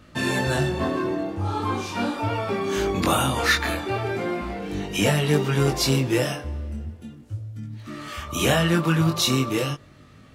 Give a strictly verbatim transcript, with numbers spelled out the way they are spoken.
Бабушка, я люблю тебя, я люблю тебя.